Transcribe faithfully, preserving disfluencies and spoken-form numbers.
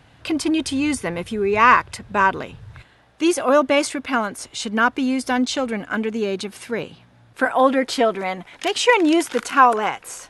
Continue to use them if you react badly. These oil-based repellents should not be used on children under the age of three. For older children, make sure and use the towelettes.